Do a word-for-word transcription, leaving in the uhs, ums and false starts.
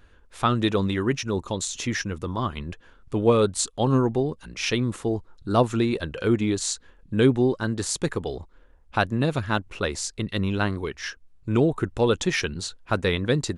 Founded on the original constitution of the mind, the words honourable and shameful, lovely and odious, noble and despicable had never had place in any language, nor could politicians, had they invented